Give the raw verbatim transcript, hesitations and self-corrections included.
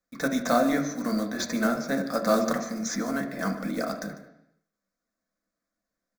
Le unità d'Italia furono destinate ad altra funzione e ampliate.